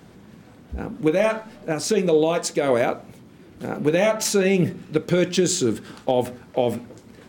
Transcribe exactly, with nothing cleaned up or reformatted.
Um, without uh, seeing the lights go out, uh, without seeing the purchase of, of, of